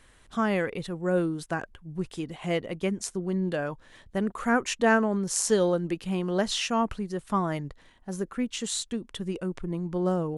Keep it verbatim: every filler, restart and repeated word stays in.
Higher it arose, that wicked head, against the window, then crouched down on the sill and became less sharply defined as the creature stooped to the opening below.